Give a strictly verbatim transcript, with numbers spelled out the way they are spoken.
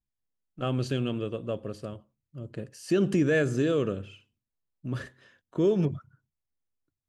Não, mas tem o nome da, da operação. Ok. cento e dez euros. Ma- Como?